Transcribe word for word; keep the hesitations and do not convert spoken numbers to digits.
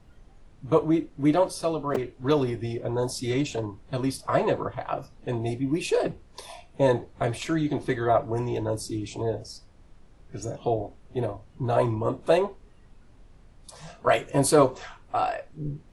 But we, we don't celebrate really the Annunciation, at least I never have, and maybe we should. And I'm sure you can figure out when the Annunciation is, because that whole, you know, nine-month thing. Right, and so uh,